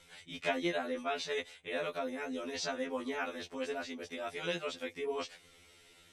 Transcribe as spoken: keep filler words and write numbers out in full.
y cayera al embalse en la localidad leonesa de Boñar. Después de las investigaciones, los efectivos